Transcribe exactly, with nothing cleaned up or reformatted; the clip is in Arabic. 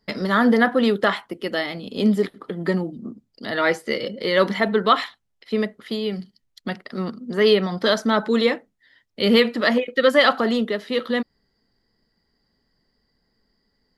من عند نابولي وتحت كده يعني، انزل الجنوب يعني لو عايز ت- لو بتحب البحر. في مك... في مك... م- زي منطقة اسمها بوليا. هي بتبقى هي بتبقى زي اقاليم كده، في اقليم